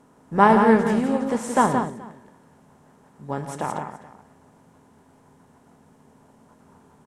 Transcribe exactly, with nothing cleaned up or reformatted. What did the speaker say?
My review of the sun, one star.